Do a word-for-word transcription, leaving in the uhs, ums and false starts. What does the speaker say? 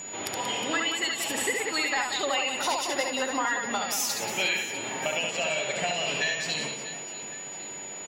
What is it specifically about Chilean culture that you admire the most? The food, but also the colour of the dancing.